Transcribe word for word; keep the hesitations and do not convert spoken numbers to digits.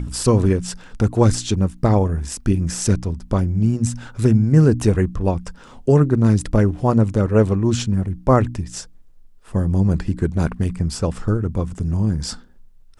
Soviets, the question of power is being settled by means of a military plot organized by one of the revolutionary parties. For a moment he could not make himself heard above the noise.